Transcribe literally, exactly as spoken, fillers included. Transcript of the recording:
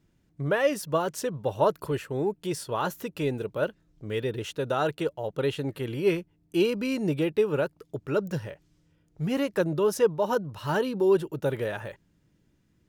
मैं इस बात से बहुत खुश हूँ कि स्वास्थ्य केंद्र पर मेरे रिश्तेदार के ऑपरेशन के लिए ए.बी. निगेटिव रक्त उपलब्ध है। मेरे कंधों से बहुत भारी बोझ उतर गया है।